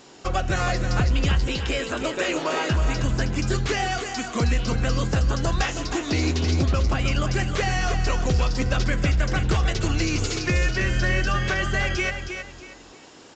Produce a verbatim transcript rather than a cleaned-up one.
Pra trás, as minhas riquezas não tenho mais. Sigo o sangue de Deus, fui escolhido pelo santo, não mexe comigo. O meu pai enlouqueceu, trocou a vida perfeita pra comer do lixo. Vive sem não perseguir.